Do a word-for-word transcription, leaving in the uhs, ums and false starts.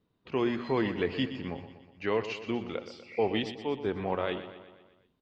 Otro hijo ilegítimo, George Douglas, obispo de Moray.